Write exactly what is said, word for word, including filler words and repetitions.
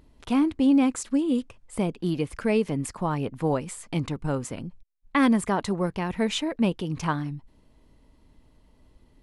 "Can't be next week," said Edith Craven's quiet voice, interposing. "Anna's got to work out her shirt-making time."